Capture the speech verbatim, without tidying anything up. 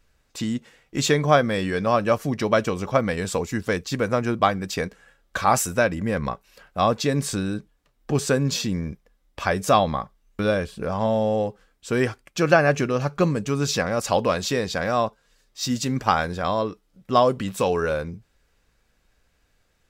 提一千块美元的话，你就要付九百九十块美元手续费，基本上就是把你的钱卡死在里面嘛。然后坚持不申请牌照嘛，对不对？然后所以就让人家觉得他根本就是想要炒短线，想要吸金盘，想要捞一笔走人。